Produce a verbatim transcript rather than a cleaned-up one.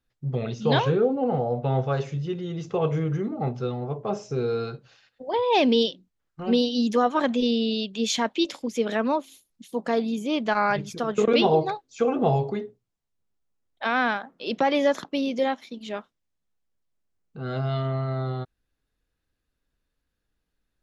Bon, l'histoire Non? géo, non, non, ben, on va étudier l'hi- l'histoire du, du monde. On va pas se... Ouais, mais, mais Ouais. il doit y avoir des, des chapitres où c'est vraiment f- focalisé dans Sur, l'histoire sur du le pays, Maroc. non? Sur le Maroc, oui. Ah, et pas les autres pays de l'Afrique, genre. Euh,